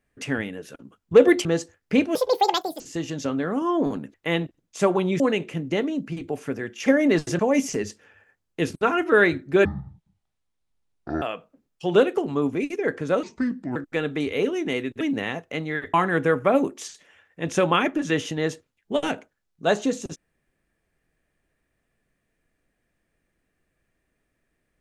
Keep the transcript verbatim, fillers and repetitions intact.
libertarianism. Libertarianism is people should be free to make these decisions on their own. And so when you go in and condemning people for their libertarianism choices, it's not a very good uh, political move either, because those people are going to be alienated doing that, and you honor their votes. And so my position is, look, let's just